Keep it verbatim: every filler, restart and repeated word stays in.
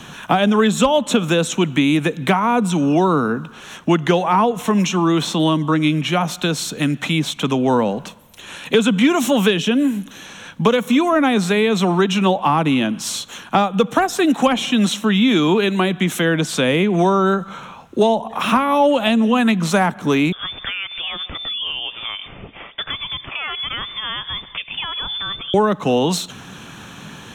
Uh, and the result of this would be that God's word would go out from Jerusalem, bringing justice and peace to the world. It was a beautiful vision, but if you were in Isaiah's original audience, uh, the pressing questions for you, it might be fair to say, were, well, how and when exactly oracles